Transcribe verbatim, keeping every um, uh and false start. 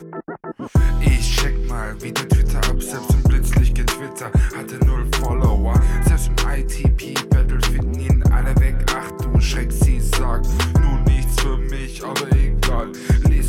Ich check mal wieder Twitter ab, selbst im Blitzlicht Twitter hatte null Follower. Selbst im I T P-Battle finden ihn alle weg. Ach du Schreck, sie sagt, nun nichts für mich, aber egal.